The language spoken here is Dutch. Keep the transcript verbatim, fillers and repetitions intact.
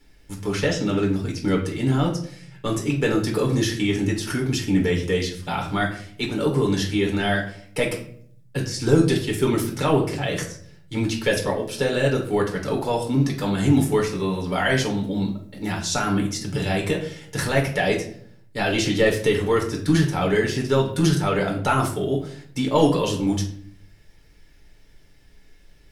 het proces en dan wil ik nog iets meer op de inhoud. Want ik ben natuurlijk ook nieuwsgierig, en dit schuurt misschien een beetje deze vraag, maar ik ben ook wel nieuwsgierig naar, kijk, het is leuk dat je veel meer vertrouwen krijgt. Je moet je kwetsbaar opstellen, hè? Dat woord werd ook al genoemd. Ik kan me helemaal voorstellen dat het waar is om, om ja, samen iets te bereiken. Tegelijkertijd, ja, Richard, jij vertegenwoordigt de toezichthouder. Er zit wel een toezichthouder aan tafel die ook, als het moet,